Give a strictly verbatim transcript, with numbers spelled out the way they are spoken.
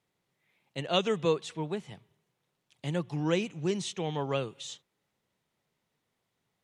and other boats were with him. And a great windstorm arose,